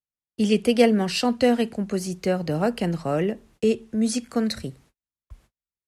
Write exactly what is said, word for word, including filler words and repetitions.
Il est également chanteur et compositeur de rock 'n' roll et musique country.